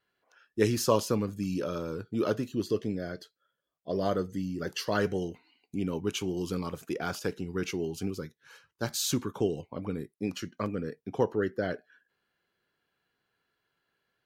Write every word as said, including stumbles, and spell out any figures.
Yeah, he saw some of the, uh, I think he was looking at a lot of the like tribal, you know, rituals and a lot of the Aztecian rituals. And he was like, that's super cool. I'm going to, int- I'm going to incorporate that